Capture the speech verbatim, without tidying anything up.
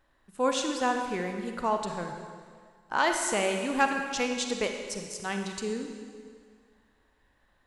Before she was out of hearing, he called to her. "I say, you haven't changed a bit since ninety-two."